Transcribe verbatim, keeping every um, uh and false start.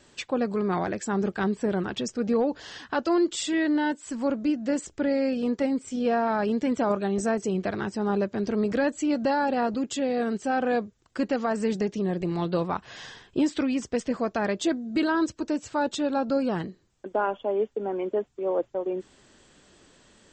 și colegul meu, Alexandru Canțăr, în acest studio. Atunci ne-ați vorbit despre intenția, intenția Organizației Internaționale pentru Migrație de a readuce în țară câteva zeci de tineri din Moldova, instruiți peste hotare. Ce bilanț puteți face la doi ani? Da, așa este, mi-amintesc eu acel